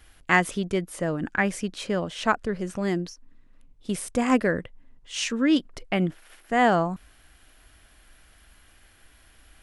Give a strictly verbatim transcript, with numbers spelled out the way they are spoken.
As he did so, an icy chill shot through his limbs. He staggered, shrieked, and fell.